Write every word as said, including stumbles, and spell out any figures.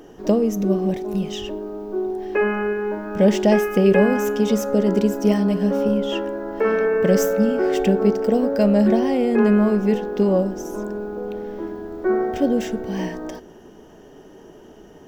то із двогортніш. Про щастя й розкіш із передріздвяних афіш, про сніг, що під кроками грає, немов віртуоз, про душу поета.